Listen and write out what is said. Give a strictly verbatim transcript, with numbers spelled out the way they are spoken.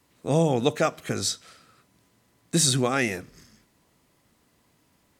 Oh, look up, because this is who I am.